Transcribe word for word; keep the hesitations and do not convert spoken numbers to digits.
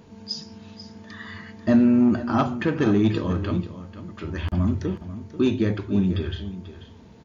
And after the late autumn, after the Hemanta, we get winter.